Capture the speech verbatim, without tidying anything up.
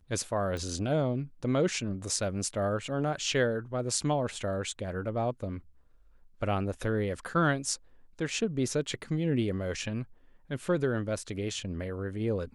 As far as is known, the motion of the seven stars are not shared by the smaller stars scattered about them. But on the theory of currents, there should be such a community of motion, and further investigation may reveal it.